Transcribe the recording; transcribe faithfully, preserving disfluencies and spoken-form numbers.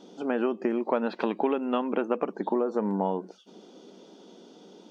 És més útil quan es calculen nombres de partícules amb mols.